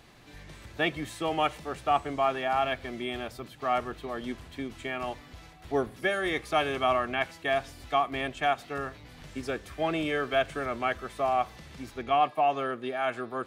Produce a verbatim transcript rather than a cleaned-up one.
Thank you so much for stopping by the attic and being a subscriber to our YouTube channel. We're very excited about our next guest, Scott Manchester. He's a twenty year veteran of Microsoft. He's the godfather of the Azure Virtual